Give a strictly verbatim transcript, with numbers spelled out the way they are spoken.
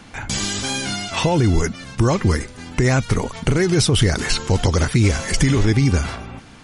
Hollywood, Broadway, teatro, redes sociales, fotografía, estilos de vida.